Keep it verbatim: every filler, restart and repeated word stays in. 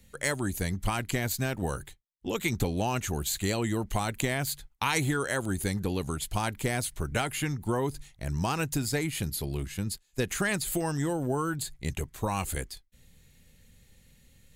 Everything Podcast Network. Looking to launch or scale your podcast? I Hear Everything delivers podcast production, growth, and monetization solutions that transform your words into profit.